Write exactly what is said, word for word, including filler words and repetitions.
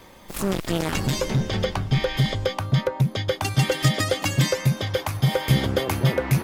Filipino.